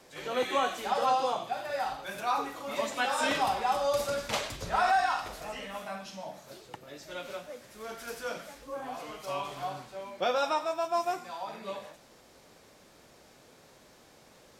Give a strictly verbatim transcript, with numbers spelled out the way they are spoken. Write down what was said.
Stel het toe, Tien. Stel het toe. Ja, ja, ja. We draaien niet goed. Los met Tien. Ja, ja, ja, ja. Nou, daar moet je maar. Eens weer even. Toe, toe, toe. Wacht, wacht, wacht, wacht, wacht.